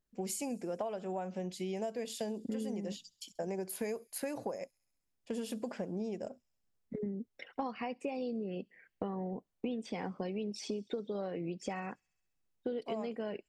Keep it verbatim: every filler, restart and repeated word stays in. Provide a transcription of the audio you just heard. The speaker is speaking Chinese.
不幸得到了这万分之一，那对身就是你的身体的那个摧、嗯、摧毁，就是是不可逆的。嗯，哦，还建议你，嗯，孕前和孕期做做瑜伽，做那个